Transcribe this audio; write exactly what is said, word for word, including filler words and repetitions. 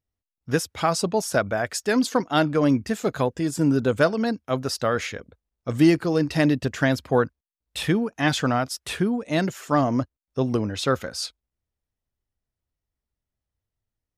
This possible setback stems from ongoing difficulties in the development of the Starship, a vehicle intended to transport two astronauts to and from the lunar surface.